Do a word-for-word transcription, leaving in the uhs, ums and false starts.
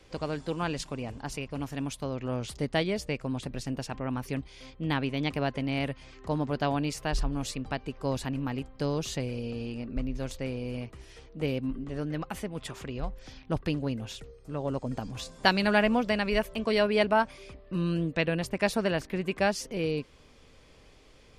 tocado el turno al Escorial, así que conoceremos todos los detalles de cómo se presenta esa programación navideña que va a tener como protagonistas a unos simpáticos animalitos eh, venidos de, de, de donde hace mucho frío, los pingüinos. Luego lo contamos. También hablaremos de Navidad en Collado Villalba, mmm, pero en este caso de las críticas eh,